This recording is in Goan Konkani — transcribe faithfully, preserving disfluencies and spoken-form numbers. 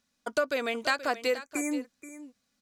ऑटो पेमेंटा खातीर तीन